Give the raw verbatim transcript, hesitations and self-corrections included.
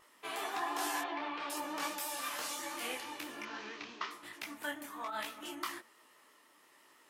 Em người vẫn hoài in